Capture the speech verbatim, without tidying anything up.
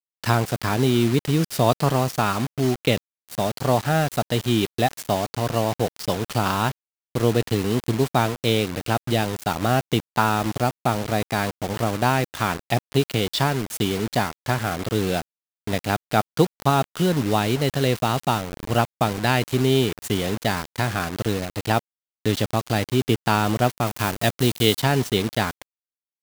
ทางสถานีวิทยุสทรสามภูเก็ตสทรห้าสัตหีบและสทรหกสงขลารวมไปถึงคุณผู้ฟังเองนะครับยังสามารถติดตามรับฟังรายการของเราได้ผ่านแอปพลิเคชันเสียงจากทหารเรือนะครับกับทุกความเคลื่อนไหวในทะเลฟ้าฝั่งรับฟังได้ที่นี่เสียงจากทหารเรือนะครับโดยเฉพาะใครที่ติดตามรับฟังผ่านแอปพลิเคชันเสียงจาก